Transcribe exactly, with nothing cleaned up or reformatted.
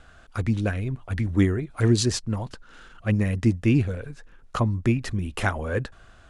I be lame, I be weary, I resist not, I ne'er did thee hurt, come beat me, coward.